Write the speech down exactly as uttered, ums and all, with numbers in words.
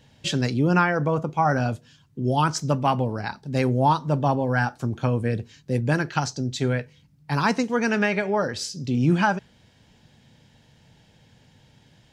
that you and I are both a part of wants the bubble wrap. They want the bubble wrap from COVID. They've been accustomed to it. And I think we're going to make it worse. Do you have